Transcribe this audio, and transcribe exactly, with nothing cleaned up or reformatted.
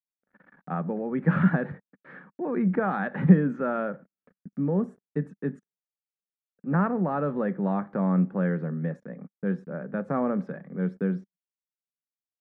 Uh, but what we got, what we got is uh, most. It's it's not a lot of like locked on players are missing. There's uh, that's not what I'm saying. There's there's